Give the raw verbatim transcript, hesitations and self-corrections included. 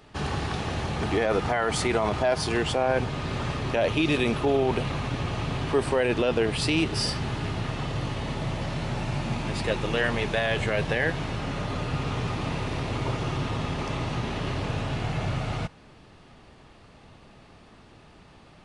We do have the power seat on the passenger side. Got heated and cooled perforated leather seats. It's got the Laramie badge right there.